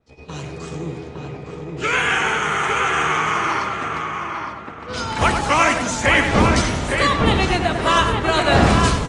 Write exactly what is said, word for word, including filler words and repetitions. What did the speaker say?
I tried to save her! Stop living in the past, brother!